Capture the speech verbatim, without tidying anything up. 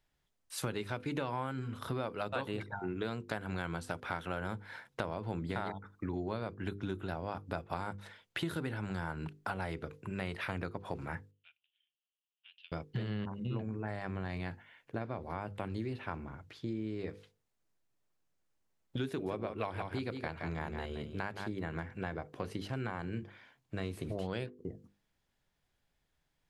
สวัสดีครับพี่ดอนคือแบบเราสวัสดีก็คุยกันครับเรื่องการทำงานมาสักพักแล้วเนาะแต่ว่าผมยังอยากครับรู้ว่าแบบลึกๆแล้วอะแบบว่าพี่เคยไปทำงานอะไรแบบในทางเดียวกับผมไหมแบบอืเป็นโรงมแรมอะไรเงี้ยแล้วแบบว่าตอนที่พี่ทำอะพี่รู้สึกว่าแบบเราแฮปปี้กับการทำงานในหน้าที่นั้นไหมในแบบโพซิชันนั้นในสิ่งโหที่ย